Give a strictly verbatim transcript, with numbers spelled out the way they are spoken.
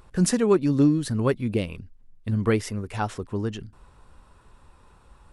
Consider what you lose and what you gain in embracing the Catholic religion.